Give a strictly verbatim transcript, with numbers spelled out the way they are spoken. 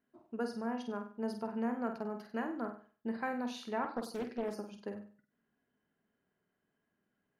Безмежна, незбагненна та натхненна, нехай наш шлях освітлює завжди.